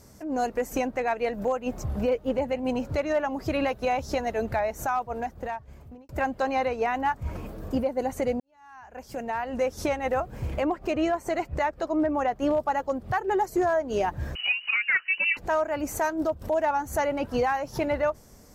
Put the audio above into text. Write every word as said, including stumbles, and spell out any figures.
del presidente Gabriel Boric y desde el Ministerio de la Mujer y la Equidad de Género, encabezado por nuestra ministra Antonia Orellana, y desde la Seremía Regional de Género, hemos querido hacer este acto conmemorativo para contarle a la ciudadanía lo que hemos estado realizando por avanzar en equidad de género